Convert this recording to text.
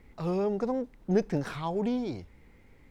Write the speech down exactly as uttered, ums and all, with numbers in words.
เออมันก็ต้องนึกถึงเขาดิ